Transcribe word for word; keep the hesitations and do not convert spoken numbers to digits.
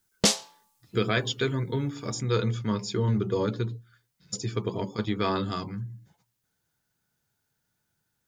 Die Bereitstellung umfassender Informationen bedeutet, dass die Verbraucher die Wahl haben.